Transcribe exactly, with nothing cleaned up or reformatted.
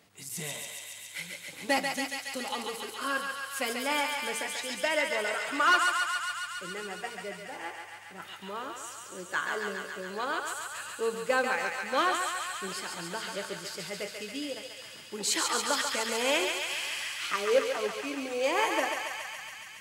ازاي؟ بابدي طول عمره في الارض فلاح، ما سابش البلد ولا راح مصر، انما بهجت بقى راح مصر واتعلم في مصر وفي جامعه مصر، وان شاء الله هياخد الشهاده الكبيره، وان شاء الله كمان هيبقى وكيل نيابه.